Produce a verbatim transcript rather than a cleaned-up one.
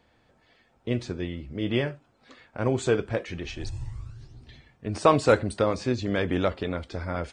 into the media, and also the Petri dishes. In some circumstances, you may be lucky enough to have